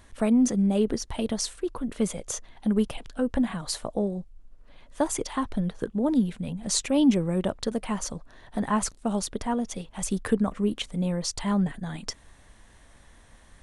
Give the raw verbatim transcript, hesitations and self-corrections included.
Friends and neighbours paid us frequent visits, and we kept open house for all. Thus it happened that one evening a stranger rode up to the castle and asked for hospitality, as he could not reach the nearest town that night.